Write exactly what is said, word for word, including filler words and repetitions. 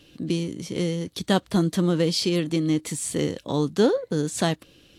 bir e, kitap tanıtımı ve şiir dinletisi oldu. E, Sarp